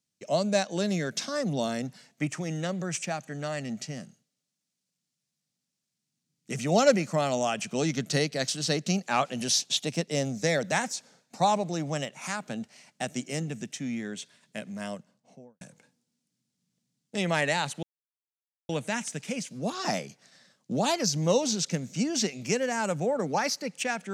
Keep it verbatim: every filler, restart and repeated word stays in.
on that linear timeline between Numbers chapter nine and ten. If you want to be chronological, you could take Exodus eighteen out and just stick it in there. That's probably when it happened, at the end of the two years at Mount Horeb. Now you might ask, well, if that's the case, why? Why does Moses confuse it and get it out of order? Why stick chapter